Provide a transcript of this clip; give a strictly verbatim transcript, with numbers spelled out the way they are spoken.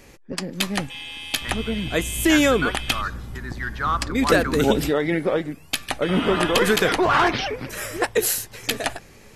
Look at, look at him. Look at him. I see him. It is your job to mute that thing. Are you gonna go? Are you gonna close the door? He's right there.